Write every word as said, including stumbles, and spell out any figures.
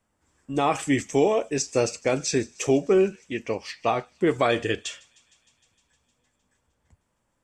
Nach wie vor ist das ganze Tobel jedoch stark bewaldet.